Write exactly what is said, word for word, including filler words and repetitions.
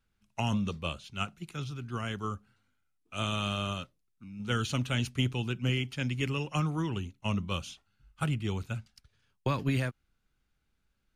on the bus, not because of the driver. Uh, there are sometimes people that may tend to get a little unruly on the bus. How do you deal with that? Well, we have